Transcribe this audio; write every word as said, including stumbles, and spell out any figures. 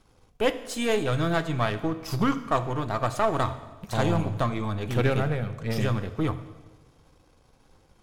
배지에 연연하지 말고 죽을 각오로 나가 싸우라. 자유한국당 어, 의원에게 결연하네요. 예. 주장을 했고요.